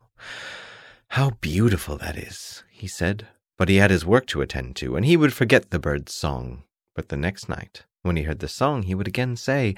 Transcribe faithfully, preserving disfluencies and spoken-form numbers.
"How beautiful that is," he said, but he had his work to attend to, and he would forget the bird's song. But the next night, when he heard the song, he would again say,